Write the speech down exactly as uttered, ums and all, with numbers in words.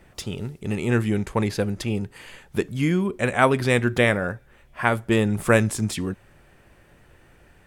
in an interview in twenty seventeen that you and Alexander Danner have been friends since you were